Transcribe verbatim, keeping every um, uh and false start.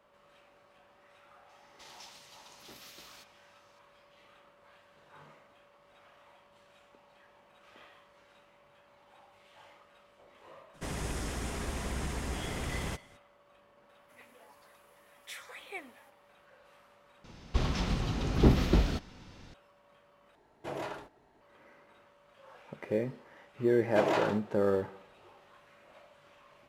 Okay, here you have to enter